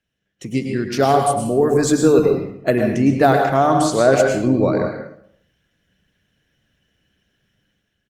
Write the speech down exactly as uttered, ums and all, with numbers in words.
to get your jobs more visibility at Indeed dot com slash Blue Wire.